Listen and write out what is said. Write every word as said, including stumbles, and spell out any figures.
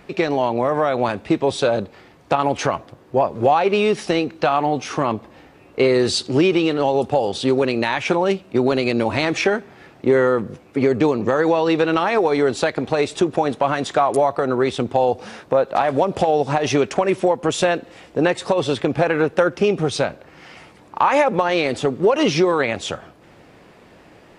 Weekend long, wherever I went, people said, Donald Trump. What, why do you think Donald Trump is leading in all the polls? You're winning nationally. You're winning in New Hampshire. You're you're doing very well even in Iowa. You're in second place, two points behind Scott Walker in a recent poll. But I have one poll has you at twenty-four percent. The next closest competitor, thirteen percent. I have my answer. What is your answer?